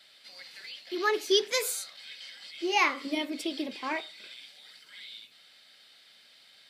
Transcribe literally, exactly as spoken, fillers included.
You want to keep this? Yeah. You never take it apart?